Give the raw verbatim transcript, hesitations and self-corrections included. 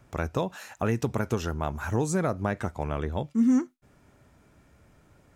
preto, ale je to preto, že mám hrozne rád Mikea Connellyho. Mm-hmm.